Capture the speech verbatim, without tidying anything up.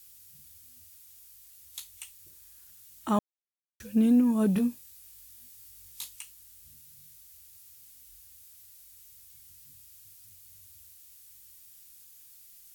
Àwọn oṣù nínú ọdún.